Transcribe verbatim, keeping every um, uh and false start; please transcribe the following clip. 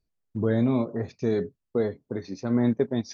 Bueno, este, pues precisamente